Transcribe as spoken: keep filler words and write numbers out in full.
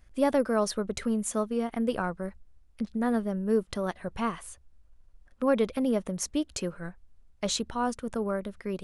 The other girls were between Sylvia and the arbor, and none of them moved to let her pass. Nor did any of them speak to her, as she paused with a word of greeting.